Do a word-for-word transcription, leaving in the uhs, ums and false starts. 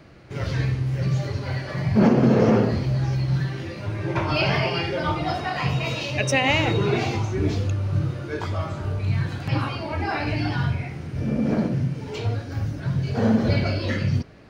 अच्छा है।